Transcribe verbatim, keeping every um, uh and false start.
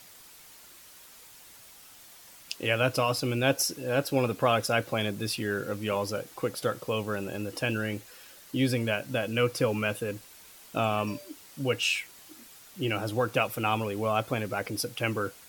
Yeah, that's awesome, and that's that's one of the products I planted this year of y'all's, that Quick Start Clover and the, and the ten ring, using that that no-till method, um, which you know has worked out phenomenally well. I planted back in September,